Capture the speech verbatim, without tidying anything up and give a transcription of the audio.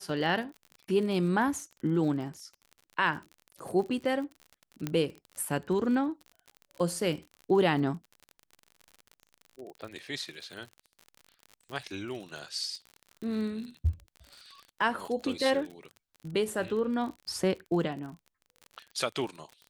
solar tiene más lunas? A. Júpiter, B. Saturno o C. Urano. Uh, tan difíciles, ¿eh? Más lunas. Mm. A. No Júpiter, B. Saturno, C. Urano. Saturno.